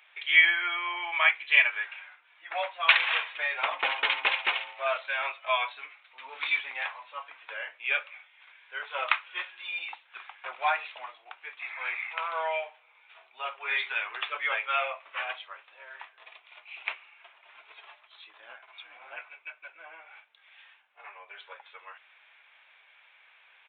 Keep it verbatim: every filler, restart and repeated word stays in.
You, Mikey Janovic. He won't tell me what it's made of, but that sounds awesome. We will be using it on something today. Yep. There's a fifties, the, the widest one is fifties Marine Pearl, Ludwig, where's the, where's the W F L, that's right there. See that? That's right. No, no, no, no. I don't know, there's light somewhere.